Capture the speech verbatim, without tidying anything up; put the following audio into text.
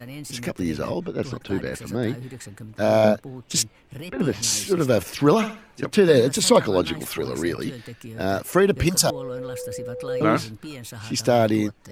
It's a couple of years old, but that's not too bad for me. Uh, just a bit of a sort of a thriller. It's a psychological thriller, really. Uh, Freida Pinto. No. She starred in